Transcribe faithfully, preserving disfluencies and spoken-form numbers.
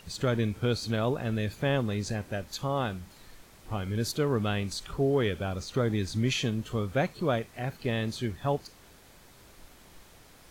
Australian personnel and their families at that time. The Prime Minister remains coy about Australia's mission to evacuate Afghans who helped